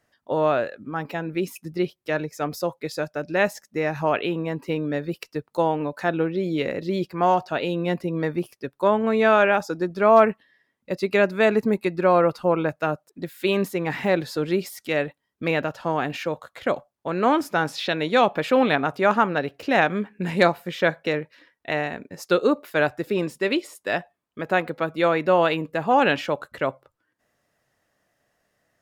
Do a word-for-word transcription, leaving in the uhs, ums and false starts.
Och man kan visst dricka liksom sockersötad läsk. Det har ingenting med viktuppgång, och kaloririk mat har ingenting med viktuppgång att göra. Så det drar, jag tycker att väldigt mycket drar åt hållet att det finns inga hälsorisker med att ha en tjock kropp. Och någonstans känner jag personligen att jag hamnar i kläm när jag försöker eh, stå upp för att det finns det visst det. Med tanke på att jag idag inte har en tjock kropp.